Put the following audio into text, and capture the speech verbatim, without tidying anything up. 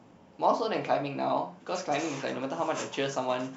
more so than climbing now cause climbing is like no matter how much I cheer someone